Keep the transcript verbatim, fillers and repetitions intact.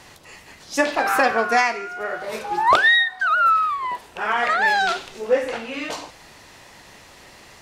She'll have several daddies for her baby. All right, baby. Well, listen, you